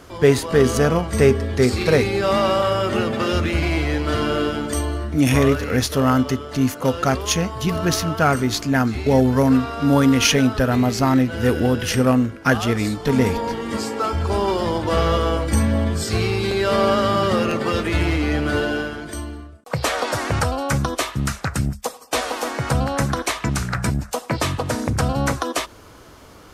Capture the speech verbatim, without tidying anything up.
P S P zero T T tre. Një herit restorantit Tif Kokatçe, gjithë besimtarëve islam u auron muajin e shenjtë të Ramazanit dhe u dëshiron agjerim të lehtë.